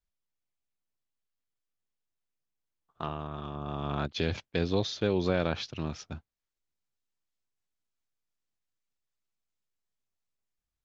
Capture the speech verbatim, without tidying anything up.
Aa, Jeff Bezos ve uzay araştırması.